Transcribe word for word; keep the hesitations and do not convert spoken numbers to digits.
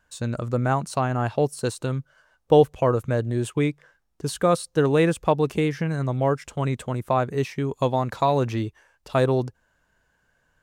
of the Mount Sinai Health System, both part of MedNewsWeek, discussed their latest publication in the March twenty twenty-five issue of Oncology titled